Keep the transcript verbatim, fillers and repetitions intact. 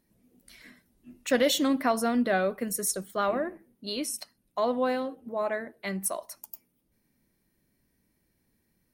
Traditional calzone dough consists of flour, yeast, olive oil, water, and salt.